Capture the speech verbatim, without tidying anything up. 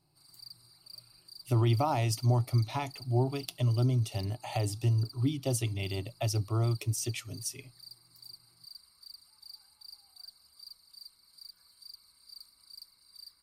The revised, more compact Warwick and Lymington has been redesignated as a borough constituency.